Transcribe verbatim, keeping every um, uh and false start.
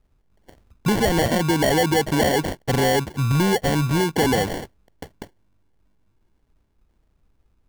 These are added alligator flags, red, blue and blue colors.